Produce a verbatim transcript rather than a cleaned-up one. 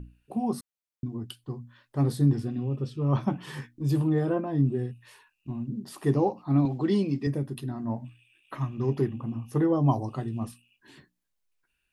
コースのがきっと楽しいんですよね。私は自分がやらないんで、うんですけど、あのグリーンに出た時のあの感動というのかな、それはまあ分かります。